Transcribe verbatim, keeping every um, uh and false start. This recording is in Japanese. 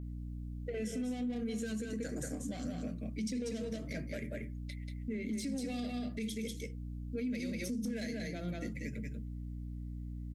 でそのまま水あげてたらさ、まあなんかイチゴだやっぱりでイチゴができてきて今よっつぐらいがなってるけど、